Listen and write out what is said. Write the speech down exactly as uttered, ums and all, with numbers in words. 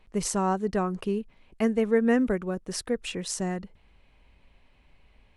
They saw the donkey, and they remembered what the Scripture said.